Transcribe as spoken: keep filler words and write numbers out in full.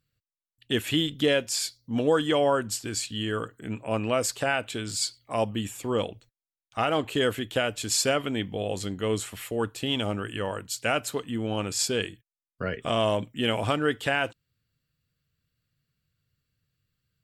if he gets more yards this year and on less catches, I'll be thrilled. I don't care if he catches seventy balls and goes for fourteen hundred yards. That's what you want to see. Right. Um, you know, one hundred catches.